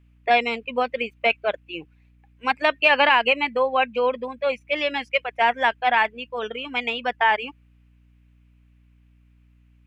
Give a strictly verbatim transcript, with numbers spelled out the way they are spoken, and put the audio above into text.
है, मैं उनकी बहुत रिस्पेक्ट करती हूँ। मतलब कि अगर आगे मैं दो वर्ड जोड़ दूं तो इसके लिए मैं उसके पचास लाख का राज नहीं खोल रही हूँ, मैं नहीं बता रही हूँ।